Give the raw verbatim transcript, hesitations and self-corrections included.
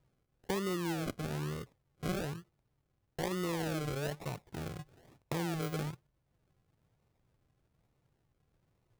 And then you put on this. Okay. And then the top now. And then